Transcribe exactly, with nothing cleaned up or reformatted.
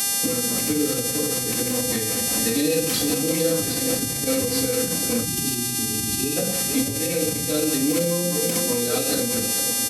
Bueno, el comentario de la forma que tenemos que tener es una muy amplia, sin necesitar ser y poner al hospital de nuevo con la alta complejidad.